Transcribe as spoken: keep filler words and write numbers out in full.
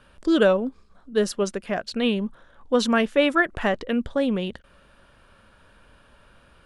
Pluto, this was the cat's name, was my favorite pet and playmate.